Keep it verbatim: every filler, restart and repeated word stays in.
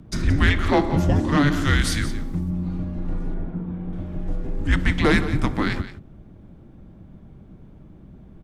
Die Wake-Up erfolgreich realisieren. Wir begleiten dabei.